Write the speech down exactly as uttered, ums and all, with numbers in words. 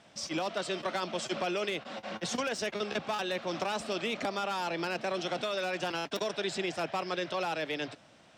Si lotta a centrocampo sui palloni e sulle seconde palle, contrasto di Camarà, rimane a terra un giocatore della Reggiana, lato corto di sinistra, il Parma dentro l'area, viene